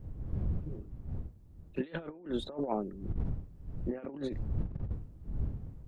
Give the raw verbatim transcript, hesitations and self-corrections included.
ليها rules طبعًا، ليها rules